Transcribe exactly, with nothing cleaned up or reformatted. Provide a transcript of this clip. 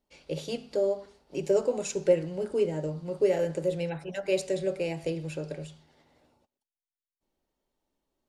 Egipto, y todo como súper, muy cuidado, muy cuidado. Entonces me imagino que esto es lo que hacéis vosotros.